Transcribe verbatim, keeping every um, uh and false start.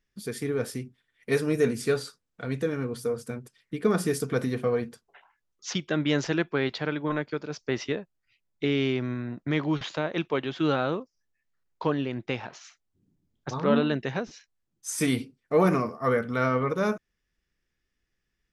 Se sirve así. Es muy delicioso. A mí también me gusta bastante. ¿Y cómo así es tu platillo favorito? Sí, también se le puede echar alguna que otra especia. Em, me gusta el pollo sudado con lentejas. ¿Has probado Ah, las lentejas? sí. O bueno, a ver, la verdad.